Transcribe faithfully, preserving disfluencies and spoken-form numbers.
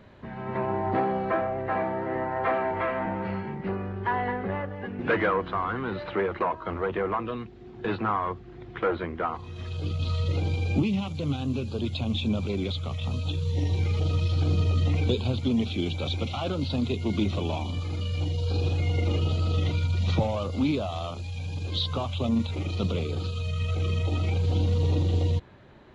Big L time is three o'clock and Radio London is now closing down. We have demanded the retention of Radio Scotland. It has been refused us, but I don't think it will be for long. For we are Scotland the Brave.